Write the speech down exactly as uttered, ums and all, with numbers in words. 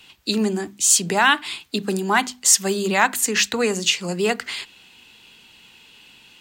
именно себя и понимать свои реакции, что я за человек.